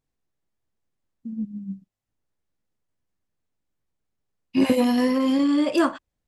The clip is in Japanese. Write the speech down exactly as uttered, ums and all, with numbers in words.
うん。へえ、いや、